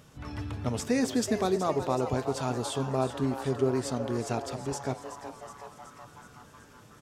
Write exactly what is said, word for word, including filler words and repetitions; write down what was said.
नमस्ते, एसबीएस नेपालीमा अब पालो भएको छ आज सोमबार दुई फेब्रुअरी सन् दुई हजार छब्बीस का